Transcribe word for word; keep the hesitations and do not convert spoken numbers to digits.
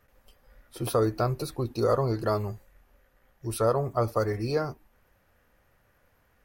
Sus habitantes cultivaron el grano, usaron alfarería